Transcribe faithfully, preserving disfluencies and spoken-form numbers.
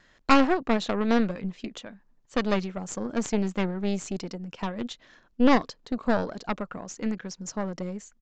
"I hope I shall remember in future," said Lady Russell, as soon as they were reseated in the carriage, "not to call at Uppercross in the Christmas holidays."